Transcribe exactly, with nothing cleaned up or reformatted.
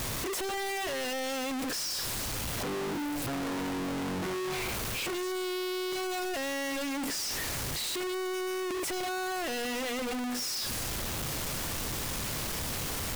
takes. He takes, she takes.